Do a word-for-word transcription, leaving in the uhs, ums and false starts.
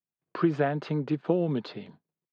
presenting deformity.